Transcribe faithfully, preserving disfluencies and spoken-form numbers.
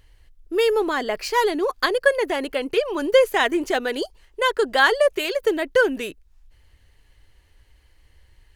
మేము మా లక్ష్యాలను అనుకున్న దానికంటే ముందే సాధించామని నాకు గాల్లో తేలుతున్నట్టు ఉంది.